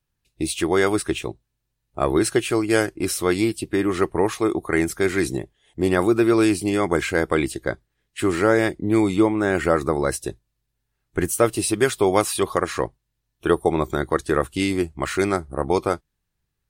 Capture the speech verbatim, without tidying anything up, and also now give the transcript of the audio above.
Из чего я выскочил? А выскочил я из своей теперь уже прошлой украинской жизни. Меня выдавила из нее большая политика. Чужая, неуемная жажда власти. Представьте себе, что у вас все хорошо. Трехкомнатная квартира в Киеве, машина, работа.